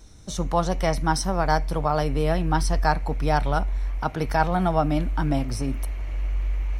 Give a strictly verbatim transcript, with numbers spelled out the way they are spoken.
Suposa que és massa barat trobar la idea i massa car copiar-la, aplicar-la novament amb èxit.